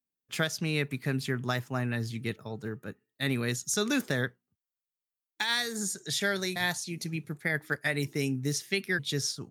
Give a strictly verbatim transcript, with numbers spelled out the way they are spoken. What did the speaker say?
Trust me, it becomes your lifeline as you get older. But anyways, so Luther, as Shirley asked you to be prepared for anything, this figure just